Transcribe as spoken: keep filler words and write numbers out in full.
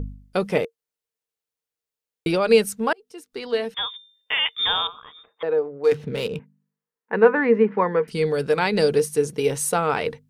Okay. The audience might just be laughing with me. Another easy form of humor that I noticed is the aside.